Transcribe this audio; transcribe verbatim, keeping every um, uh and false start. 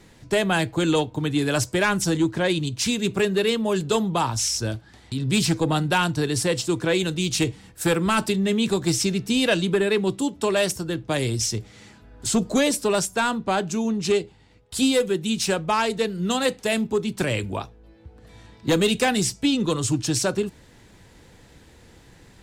Il tema è quello, come dire, della speranza degli ucraini. Ci riprenderemo il Donbass. Il vice comandante dell'esercito ucraino dice: fermato il nemico che si ritira, libereremo tutto l'est del paese. Su questo la stampa aggiunge: Kiev dice a Biden non è tempo di tregua. Gli americani spingono sul cessate il